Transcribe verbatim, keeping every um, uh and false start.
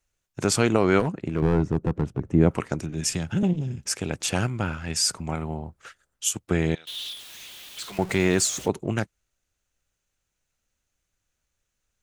Entonces hoy lo veo y lo veo desde otra perspectiva porque antes decía, "Ay, es que la chamba es como algo súper, es como que es ot- una